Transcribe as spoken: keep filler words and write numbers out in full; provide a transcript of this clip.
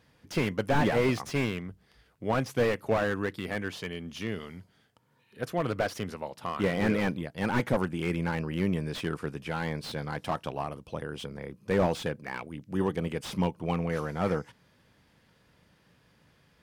team. But that yeah. A's team, once they acquired Rickey Henderson in June, it's one of the best teams of all time. Yeah, and, and yeah, and I covered the eighty-nine reunion this year for the Giants, and I talked to a lot of the players, and they, they all said, nah, we, we were going to get smoked one way or another.